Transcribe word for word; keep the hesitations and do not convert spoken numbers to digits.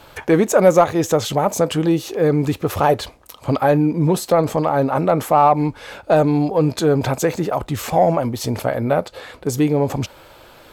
Der Witz an der Sache ist, dass Schwarz natürlich ähm, dich befreit von allen Mustern, von allen anderen Farben ähm, und ähm, tatsächlich auch die Form ein bisschen verändert. Deswegen, wenn man vom